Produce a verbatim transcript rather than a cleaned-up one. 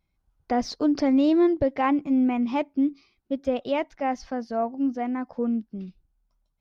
Das Unternehmen begann in Manhattan mit der Erdgasversorgung seiner Kunden.